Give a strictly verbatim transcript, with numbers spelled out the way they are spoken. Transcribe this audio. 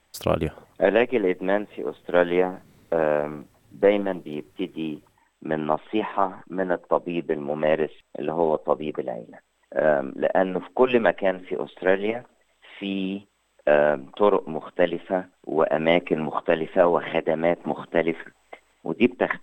أستراليا؟ علاج الإدمان في أستراليا دايما بيبتدي من نصيحة من الطبيب الممارس اللي هو طبيب العيلة، لأنه في كل مكان في أستراليا في طرق مختلفة وأماكن مختلفة وخدمات مختلفة، ودي